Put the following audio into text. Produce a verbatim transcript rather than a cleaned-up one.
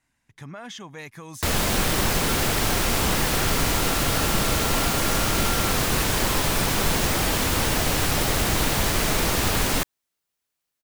Commercial vehicles.